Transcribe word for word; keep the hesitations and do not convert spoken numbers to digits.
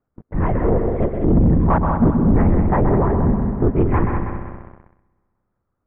ถ่ายรูปเช็คอินฮอตในไต้หวันดูสิครับ